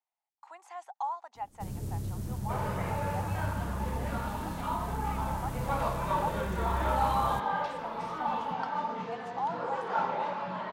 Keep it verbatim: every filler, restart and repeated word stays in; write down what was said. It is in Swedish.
Quince has all the jet-setting essentials you'll want.